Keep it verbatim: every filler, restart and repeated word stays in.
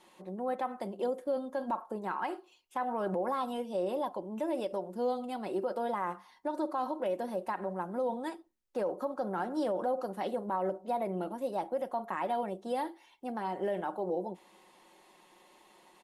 được nuôi trong tình yêu thương cưng bọc từ nhỏ ấy. Xong rồi bố la như thế là cũng rất là dễ tổn thương, nhưng mà ý của tôi là lúc tôi coi khúc đấy tôi thấy cảm động lắm luôn ấy, kiểu không cần nói nhiều, đâu cần phải dùng bạo lực gia đình mới có thể giải quyết được con cái đâu này kia, nhưng mà lời nói của bố vẫn